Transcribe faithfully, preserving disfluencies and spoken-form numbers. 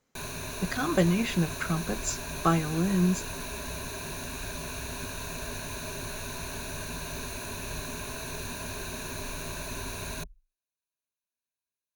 The combination of trumpets, violins,